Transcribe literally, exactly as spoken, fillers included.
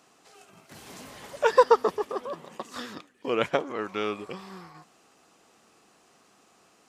Whatever, dude.